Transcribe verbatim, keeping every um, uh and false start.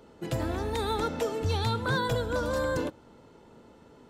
Tak punya malu.